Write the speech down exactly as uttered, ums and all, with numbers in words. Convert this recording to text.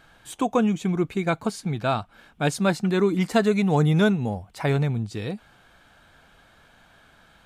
수도권 중심으로 피해가 컸습니다. 말씀하신 대로 일 차적인 원인은 뭐 자연의 문제,